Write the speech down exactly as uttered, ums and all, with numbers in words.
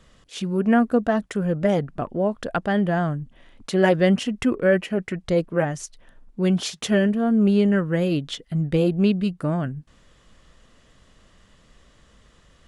She would not go back to her bed, but walked up and down, till I ventured to urge her to take rest, when she turned on me in a rage, and bade me be gone.